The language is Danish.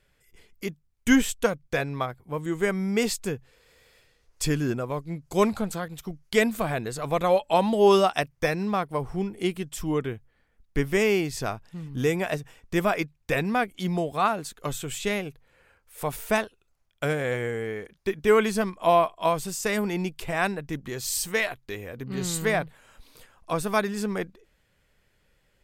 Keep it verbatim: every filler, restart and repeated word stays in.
Et dystert Danmark, hvor vi jo ved at miste tilliden, og hvor grundkontrakten skulle genforhandles, og hvor der var områder af Danmark, hvor hun ikke turde bevæge sig mm. længere. Altså, det var et Danmark i moralsk og socialt forfald. Øh, det, det var ligesom, og, og så sagde hun inde i kernen, at det bliver svært det her, det bliver mm. svært. Og så var det ligesom et,